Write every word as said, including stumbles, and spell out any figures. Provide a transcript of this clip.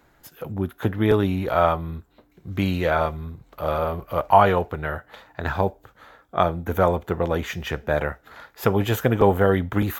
would could really um, be um, uh, an eye-opener and help um, develop the relationship better. So we're just going to go very brief